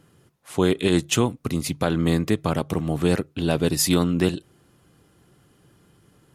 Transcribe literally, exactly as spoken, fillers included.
Fue hecho principalmente para promover la versión del